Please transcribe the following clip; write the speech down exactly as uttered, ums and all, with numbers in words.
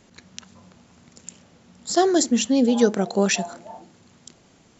самые смешные видео про кошек